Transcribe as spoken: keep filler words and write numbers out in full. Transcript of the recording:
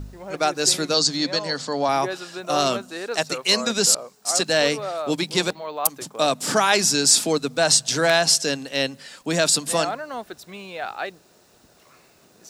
about this for those of you who've been here for a while. Um, at the end of this today, we'll be giving uh, prizes for the best dressed, and, and we have some fun. Yeah, I don't know if it's me. I